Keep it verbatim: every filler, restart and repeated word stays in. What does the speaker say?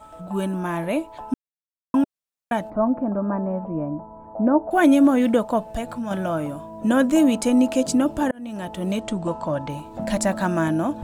gwen mare ratong kendo mane rieny. Nokwanye moyudo kopek moloyo. Nodhi wite nikech noparo ni ng'ato ne tugo kode. Kata kamano,